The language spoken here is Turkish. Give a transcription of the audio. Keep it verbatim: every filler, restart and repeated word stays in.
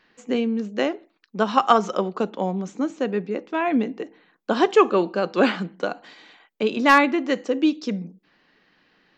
mesleğimizde daha az avukat olmasına sebebiyet vermedi. Daha çok avukat var hatta. E, ileride de tabii ki